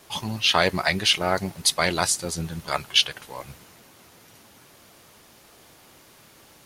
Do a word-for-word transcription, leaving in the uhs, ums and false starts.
Scheiben eingeschlagen und zwei Laster sind in Brand gesteckt worden.